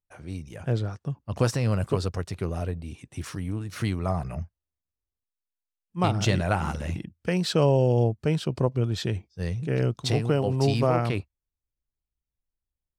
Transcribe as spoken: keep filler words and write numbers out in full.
Avidia. Esatto. Ma questa è una cosa particolare di, di Friuli, friulano? Ma in generale? Penso, penso proprio di sì. Sì. Che comunque è un'uva... Che...